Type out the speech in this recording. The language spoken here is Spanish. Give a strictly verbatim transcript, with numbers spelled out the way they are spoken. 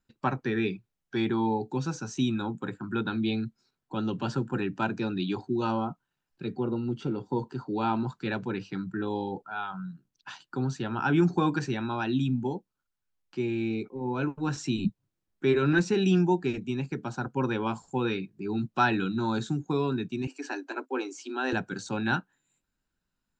es parte de, pero cosas así, ¿no? Por ejemplo, también cuando paso por el parque donde yo jugaba, recuerdo mucho los juegos que jugábamos, que era, por ejemplo, am, ay, ¿cómo se llama? Había un juego que se llamaba Limbo, que, o algo así, pero no es el Limbo que tienes que pasar por debajo de, de un palo, no, es un juego donde tienes que saltar por encima de la persona